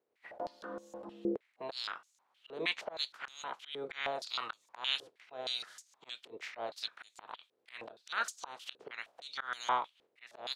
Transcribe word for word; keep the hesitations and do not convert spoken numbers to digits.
Now, let me try to call for you guys on the five plays you can try to pick up. And the best place to try to figure it out is